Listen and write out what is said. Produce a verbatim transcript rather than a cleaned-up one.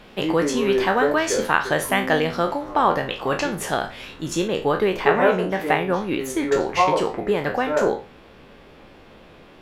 美国基于《台湾关系法》和三个联合公报的美国政策，以及美国对台湾人民的繁荣与自主持久不变的关注。